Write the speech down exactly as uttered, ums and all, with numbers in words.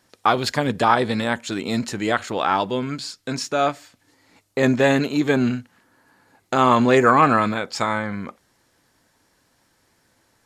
I was kind of diving actually into the actual albums and stuff. And then even um, later on around that time,